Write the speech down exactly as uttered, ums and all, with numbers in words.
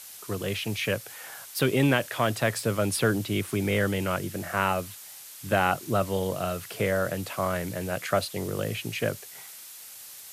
relationship. So in that context of uncertainty, if we may or may not even have that level of care and time and that trusting relationship,